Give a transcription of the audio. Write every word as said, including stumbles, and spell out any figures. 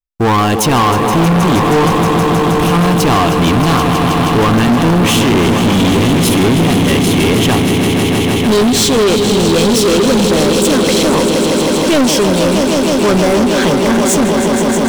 我叫天地波，他叫林娜，我们都是语言学院的学生。您是语言学院的教授，认识您，我们很高兴。